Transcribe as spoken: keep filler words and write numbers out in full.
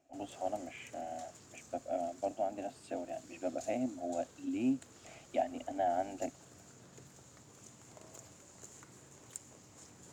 بُص، هو أنا مش مش بابقى برضه عندي نفس التساؤل، يعني مش بابقى فاهم هو ليه. يعني أنا عندك